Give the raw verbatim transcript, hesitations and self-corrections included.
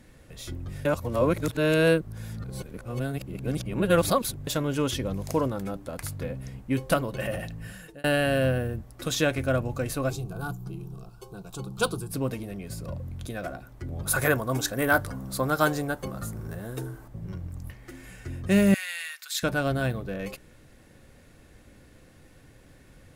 この青木で山田サムス社の上司があのコロナになったっつって言ったので、えー、年明けから僕は忙しいんだなっていうのがなんかちょっとちょっと絶望的なニュースを聞きながら、もう酒でも飲むしかねえなと、そんな感じになってますね。うん、えーと仕方がないので。